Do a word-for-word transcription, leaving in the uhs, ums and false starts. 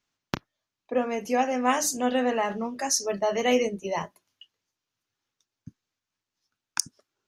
Prometió además no revelar nunca su verdadera identidad.